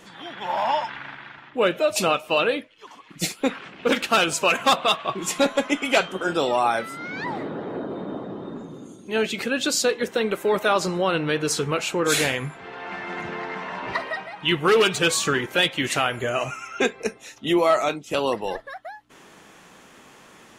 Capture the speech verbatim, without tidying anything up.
Wait, that's not funny. That kind of funny. He got burned alive. You know, you could have just set your thing to four thousand one and made this a much shorter game. You ruined history. Thank you, Time Gal. You are unkillable.